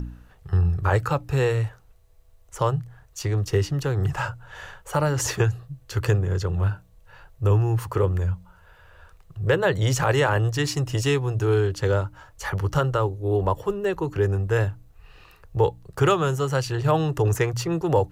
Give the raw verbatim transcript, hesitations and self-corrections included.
음, 마이크 앞에 선 지금 제 심정입니다. 사라졌으면 좋겠네요. 정말 너무 부끄럽네요. 맨날 이 자리에 앉으신 디제이분들 제가 잘 못한다고 막 혼내고 그랬는데 뭐 그러면서 사실 형, 동생, 친구, 뭐